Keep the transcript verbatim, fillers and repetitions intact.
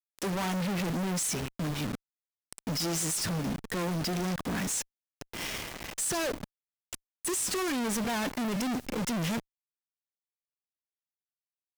the one who had mercy on him. And Jesus told him, go and do likewise. So, this story is about, and it didn't, it didn't happen